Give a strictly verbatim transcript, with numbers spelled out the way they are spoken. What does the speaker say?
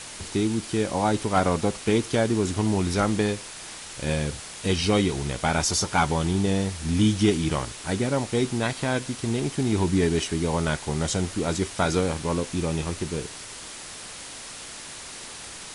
گفته بود که آقا تو قرارداد قید کردی بازیکن ملزم به اجرای اونه بر اساس قوانین لیگ ایران، اگرم قید نکردی که نمیتونی یهو بیای بهش بگی آقا نکن. مثلا تو از یه فضای بالا ایرانی ها که به